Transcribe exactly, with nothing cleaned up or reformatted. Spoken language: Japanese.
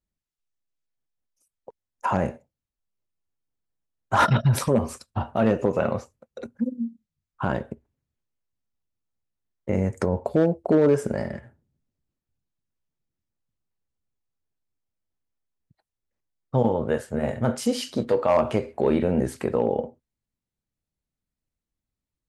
はい。あ、そうなんですか。あ、ありがとうございます。はい。えっと、高校ですね。そうですね。まあ、知識とかは結構いるんですけど、